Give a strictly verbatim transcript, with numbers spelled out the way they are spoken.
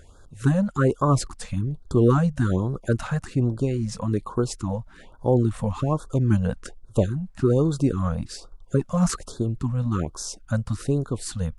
Then I asked him to lie down and had him gaze on a crystal only for half a minute, then close the eyes. I asked him to relax and to think of sleep.